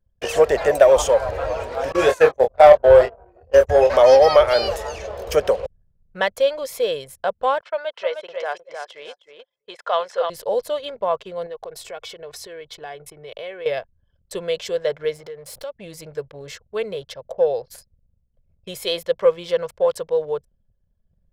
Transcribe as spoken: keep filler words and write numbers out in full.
It's not a tender also. To do the same for Cowboy, for Mahoma and Choto. Matengu says, apart from addressing Dusty Street, his council is also embarking on the construction of sewage lines in the area to make sure that residents stop using the bush when nature calls. He says the provision of potable water